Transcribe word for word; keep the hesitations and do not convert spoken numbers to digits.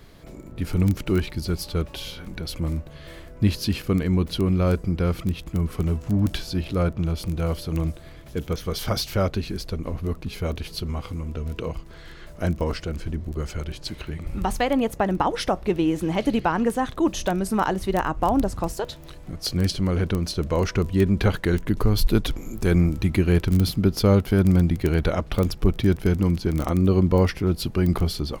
die Vernunft durchgesetzt hat, dass man nicht sich von Emotionen leiten darf, nicht nur von der Wut sich leiten lassen darf, sondern etwas, was fast fertig ist, dann auch wirklich fertig zu machen, um damit auch einen Baustein für die Buga fertig zu kriegen. Was wäre denn jetzt bei einem Baustopp gewesen? Hätte die Bahn gesagt, gut, dann müssen wir alles wieder abbauen, das kostet? Ja, zunächst einmal hätte uns der Baustopp jeden Tag Geld gekostet, denn die Geräte müssen bezahlt werden. Wenn die Geräte abtransportiert werden, um sie in eine andere Baustelle zu bringen, kostet es auch